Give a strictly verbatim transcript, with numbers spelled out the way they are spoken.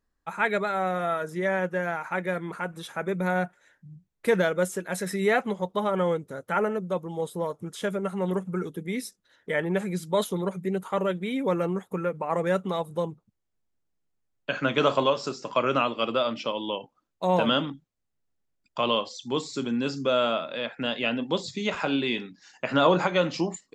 حاجة بقى زيادة، حاجة محدش حاببها كده. بس الأساسيات نحطها أنا وأنت. تعالى نبدأ بالمواصلات. أنت شايف إن إحنا نروح بالأتوبيس، يعني نحجز باص ونروح بيه نتحرك بيه، ولا نروح كل بعربياتنا أفضل؟ احنا كده خلاص استقرينا على الغردقة ان شاء الله. آه. تمام. خلاص بص، بالنسبة احنا يعني بص في حلين. احنا اول حاجة نشوف